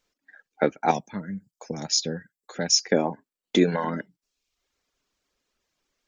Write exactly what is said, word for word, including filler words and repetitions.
of Alpine, Gloucester, Cresskill, Dumont.